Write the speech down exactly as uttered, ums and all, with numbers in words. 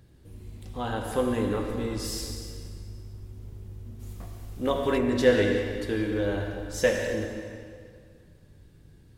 I have, funnily enough, is not putting the jelly to uh, set in